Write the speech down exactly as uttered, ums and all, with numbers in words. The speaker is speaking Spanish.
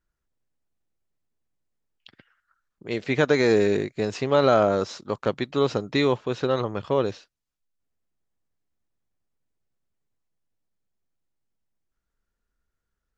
Y fíjate que, que encima las, los capítulos antiguos pues eran los mejores.